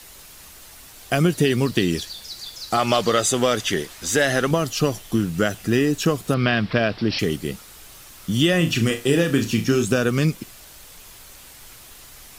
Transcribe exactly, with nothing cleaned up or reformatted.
Əmir Teymur deyir, amma burası var ki, zəhrimar çox qüvvətli, çox da mənfəətli şeydir. Yiyən kimi elə bil ki, gözlərimin